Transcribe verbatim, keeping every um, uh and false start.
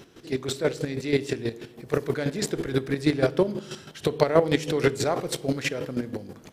такие государственные деятели и пропагандисты предупредили о том, что пора уничтожить Запад с помощью атомной бомбы.